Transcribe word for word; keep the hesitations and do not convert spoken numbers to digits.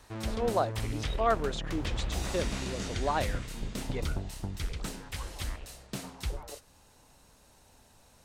so likely these barbarous creatures to him who was a liar from the beginning.